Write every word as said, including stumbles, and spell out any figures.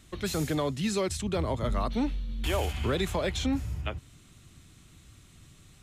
Wirklich, und genau die sollst du dann auch erraten. Jo. Ready for action? Na